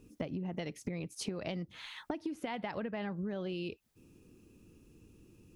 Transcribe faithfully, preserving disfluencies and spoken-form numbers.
that you had that experience too. And like you said, that would have been a really